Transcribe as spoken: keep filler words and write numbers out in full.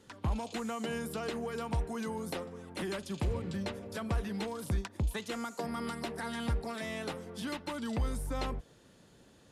Amakuna mensa iwe ya makuyuza Eya chikondi, chambali mozi Seche makoma mango kalela kolela Jeponi what's up